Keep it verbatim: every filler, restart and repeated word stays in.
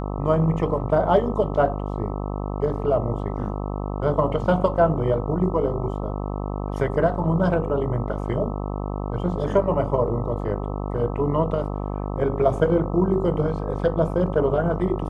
no hay mucho contacto. Hay un contacto, sí, que es la música. Entonces, cuando tú estás tocando y al público le gusta, se crea como una retroalimentación. Eso es, eso es lo mejor de un concierto, que tú notas el placer del público, entonces ese placer te lo dan a ti y tú